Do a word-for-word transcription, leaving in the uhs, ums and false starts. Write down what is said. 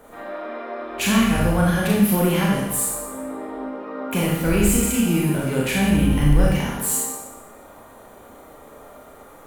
Try over one hundred forty habits. Get a three sixty view of your training and workouts.